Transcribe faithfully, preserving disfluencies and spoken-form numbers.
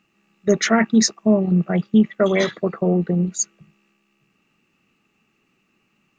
The track is owned by Heathrow Airport Holdings.